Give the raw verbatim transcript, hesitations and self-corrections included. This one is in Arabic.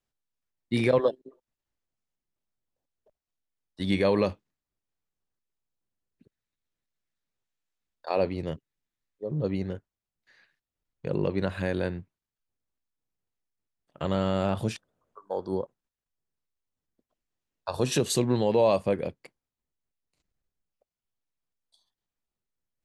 تيجي جولة. تيجي جولة. تعالى بينا. يلا بينا. يلا بينا حالا. انا هخش في الموضوع. هخش في صلب الموضوع وافاجئك.